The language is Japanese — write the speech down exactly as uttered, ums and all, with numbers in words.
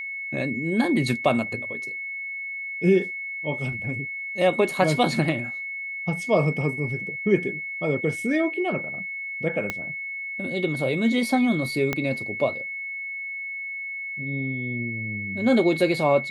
えなんで じゅっパーセント になってんのこいつ。え、わかんない。いや、こいつ はちパーセント じゃないの。はちパーセント だったはずなんだけど、増えてる。まあでもこれ据え置きなのかなだからじゃないえ、でもさ、エムジーさんじゅうよん の据え置きのやつ ごパーセント だよ。うーん。なんでこいつだけさ、